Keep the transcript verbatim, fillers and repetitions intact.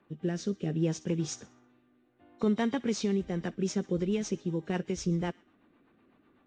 el plazo que habías previsto. Con tanta presión y tanta prisa podrías equivocarte sin dar